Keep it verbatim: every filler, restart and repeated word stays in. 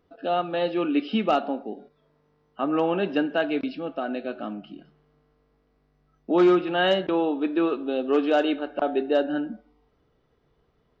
का में जो लिखी बातों को हम लोगों ने जनता के बीच में उतारने का काम किया। वो योजनाएं जो विद्युत रोजगारी भत्ता, विद्याधन,